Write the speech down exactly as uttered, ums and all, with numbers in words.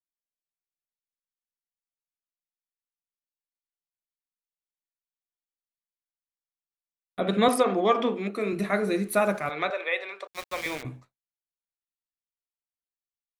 بتنظم، وبرضه ممكن دي حاجة زي دي تساعدك على المدى البعيد إن أنت تنظم يومك.